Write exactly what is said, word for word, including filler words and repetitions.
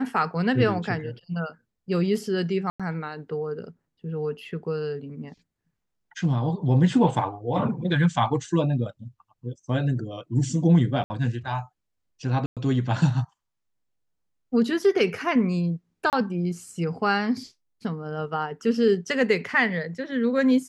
法国那边我感觉真的有意思的地方还蛮多的，就是我去过的里面。是吗？我我没去过法国，我我感觉法国除了那个和那个卢浮宫以外，好像其他其他都都一般。我觉得这得看你到底喜欢什么了吧，就是这个得看人。就是如果你喜